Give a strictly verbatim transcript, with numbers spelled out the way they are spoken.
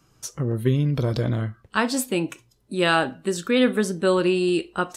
a ravine, but I don't know. I just think, yeah, there's greater visibility up